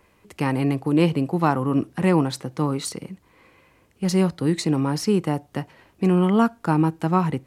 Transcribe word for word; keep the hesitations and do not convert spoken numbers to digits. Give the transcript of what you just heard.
pitkään ennen kuin ehdin kuvaruudun reunasta toiseen. Ja se johtuu yksinomaan siitä, että minun on lakkaamatta vahdittava